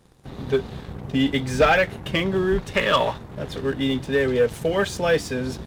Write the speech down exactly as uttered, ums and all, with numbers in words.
the, the exotic kangaroo tail. That's what we're eating today. We have four slices